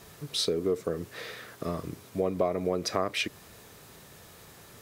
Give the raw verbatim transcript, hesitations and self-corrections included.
So go from um, one bottom, one top.